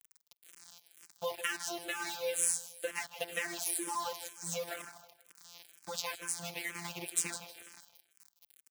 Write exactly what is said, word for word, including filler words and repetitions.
Nice, but I can very small zero, which happens to be bigger than negative two.